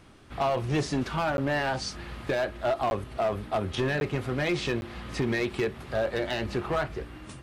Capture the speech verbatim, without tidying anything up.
of this entire mass that uh, of, of, of genetic information to make it uh, and to correct it.